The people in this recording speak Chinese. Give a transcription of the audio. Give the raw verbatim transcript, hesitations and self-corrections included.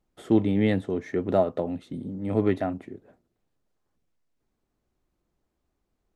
书里面所学不到的东西，你会不会这样觉得？